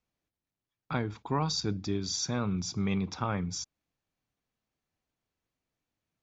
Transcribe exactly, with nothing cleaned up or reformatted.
I've crossed these sands many times.